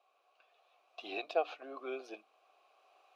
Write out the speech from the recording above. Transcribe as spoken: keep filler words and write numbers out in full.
Die Hinterflügel sind